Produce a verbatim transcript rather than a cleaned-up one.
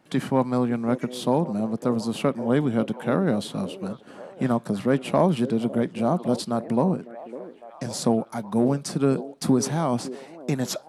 fifty-four million records sold, man, but there was a certain way we had to carry ourselves, man. You know, because Ray Charles, you did a great job. Let's not blow it. And so I go into the to his house, and it's